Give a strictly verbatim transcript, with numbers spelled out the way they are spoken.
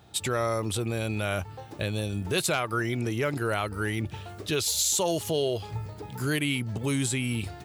drums, and then uh, and then this Al Green, the younger Al Green, just soulful, gritty, bluesy